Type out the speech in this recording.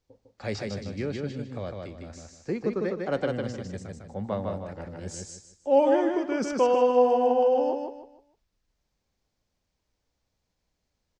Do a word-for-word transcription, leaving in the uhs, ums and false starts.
会社の事業所に変わっています。ということで、改めまして皆さん、こんばんは、高野です。お元気ですか？